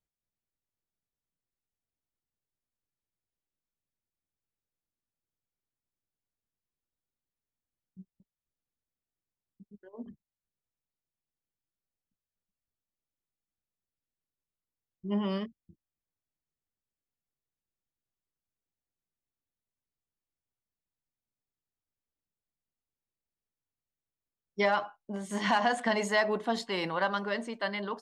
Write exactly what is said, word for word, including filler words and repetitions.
Mhm. Ja, das, das kann ich sehr gut verstehen. Oder man gönnt sich dann den Luxus